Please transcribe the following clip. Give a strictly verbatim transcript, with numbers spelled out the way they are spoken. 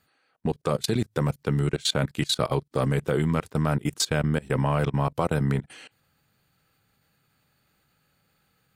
Mutta selittämättömyydessään kissa auttaa meitä ymmärtämään itseämme ja maailmaa paremmin